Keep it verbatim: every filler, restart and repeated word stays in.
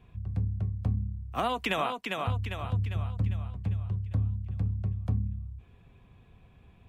あ、沖縄沖縄沖縄沖縄沖縄沖縄沖縄。